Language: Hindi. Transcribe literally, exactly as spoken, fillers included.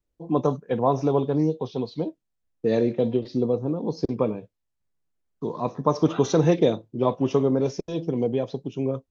मतलब एडवांस लेवल का नहीं है क्वेश्चन, उसमें तैयारी का जो सिलेबस है ना वो सिंपल है। तो आपके पास कुछ क्वेश्चन है क्या जो आप पूछोगे मेरे से, फिर मैं भी आपसे पूछूंगा।